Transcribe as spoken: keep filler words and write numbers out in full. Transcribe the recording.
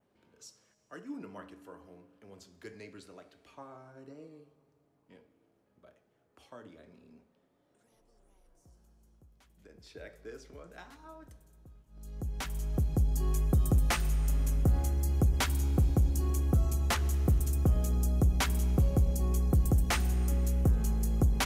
Are you in the market for a home and want some good neighbors that like to party? Yeah, by party I mean. Then check this one out.